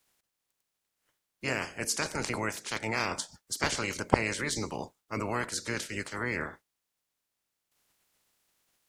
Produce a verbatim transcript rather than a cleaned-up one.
Yeah, it's definitely worth checking out, especially if the pay is reasonable and the work is good for your career.